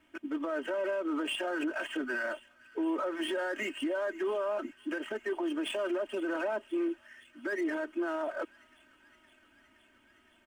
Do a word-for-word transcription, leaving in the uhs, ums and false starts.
ببازارة ببشار الأسد وأفجاليك يا دوا درفتك وش بشار الأسد رهات بري هاتنا